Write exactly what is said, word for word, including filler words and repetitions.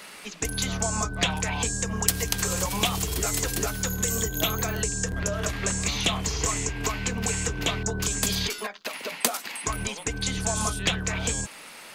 These bitches want my cock, I hit them with the good on my locked up, locked up in the dark, I lick the blood up like a shark. Rockin' with the rock, we'll get your shit knocked off the block. These bitches want my cock, I hit